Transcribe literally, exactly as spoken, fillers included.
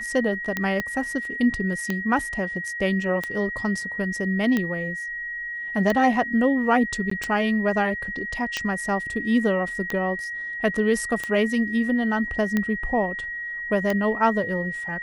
considered that my excessive intimacy must have its danger of ill consequence in many ways, and that I had no right to be trying whether I could attach myself to either of the girls, at the risk of raising even an unpleasant report, were there no other ill effect.